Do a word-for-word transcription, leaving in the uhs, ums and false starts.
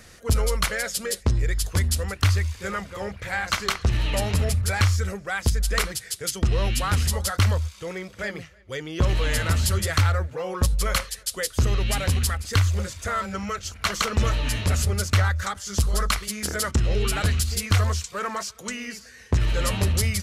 with no embarrassment. Hit it quick from a chick, then I'm gon' pass it. Phone gon' blast it, harass it daily. There's a worldwide smoke, I come on, don't even play me. Weigh me over and I'll show you how to roll a blunt. Grape soda water with my chips when it's time to munch. First of the month, that's when this guy cops his quarter peas and a whole lot of cheese. I'ma spread on my squeeze, then I'ma wheeze.